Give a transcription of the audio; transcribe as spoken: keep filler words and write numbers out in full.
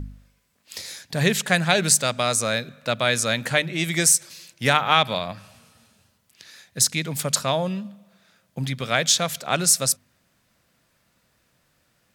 Da hilft kein halbes dabei sein, kein ewiges Ja, aber. Es geht um Vertrauen, um die Bereitschaft, alles, was